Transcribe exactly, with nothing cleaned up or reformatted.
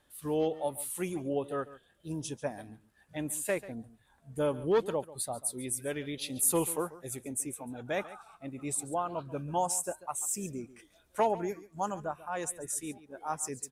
flow of free water in Japan. And second, the water of Kusatsu is very rich in sulfur, as you can see from my back, and it is one of the most acidic, probably one of the highest acid, acid